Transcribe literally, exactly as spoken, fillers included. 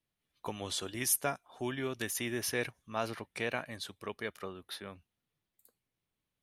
Como solista, Julio decide ser más rockera en su propia producción.